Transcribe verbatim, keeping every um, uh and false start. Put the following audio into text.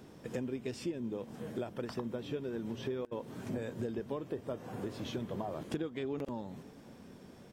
enriqueciendo las presentaciones del Museo eh, del Deporte, esta decisión tomada. Creo que uno